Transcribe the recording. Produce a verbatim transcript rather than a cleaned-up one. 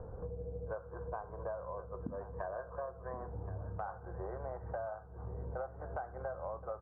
ترافیک سنگین در آزادگاه کرج کاظمی، محدودیه میشهر، ترافیک سنگین در آزاد